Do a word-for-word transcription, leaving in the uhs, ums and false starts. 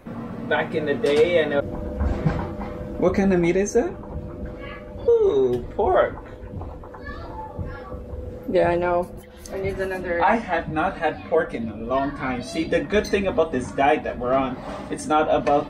Back in the day, I know. What kind of meat is that? Ooh, pork. Yeah, I know. I need another. I have not had pork in a long time. See, the good thing about this diet that we're on, it's not about